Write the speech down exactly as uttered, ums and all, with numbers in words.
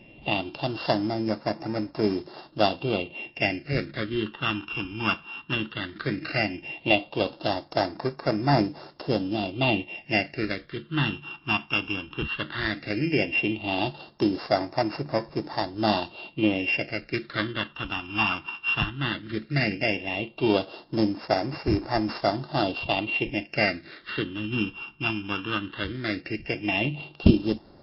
อ่านคำสั่งนายกรัฐมนตรีว่าด้วยการเพิ่มทวีความเข้มงวดในการขึ้นแข่งและตรวจจับการคุกคนใหม่เคลื่อนย้ายใหม่และธุรกิจใหม่นับแต่เดือนพฤษภาคมถึงเดือนสิงหาคมปีสองพันสิบหกที่ผ่านมาหน่วยเศรษฐกิจของรัฐบาลลาวสามารถยึดใหม่ได้หลายตัว หนึ่งแสนสี่พันสองร้อยสามสิบ เมกะซึ่งในนี้ยังบ่รวมถึงในผิดกฎหมายที่ยึด